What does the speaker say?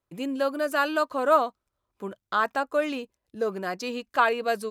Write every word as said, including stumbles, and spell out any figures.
बेगीन लग्न जाल्लो खरो, पूण आतां कळ्ळी लग्नाची ही काळी बाजू.